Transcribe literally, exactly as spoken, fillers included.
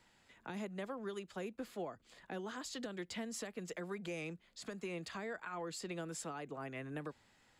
I had never really played before. I lasted under ten seconds every game, spent the entire hour sitting on the sideline, and I never...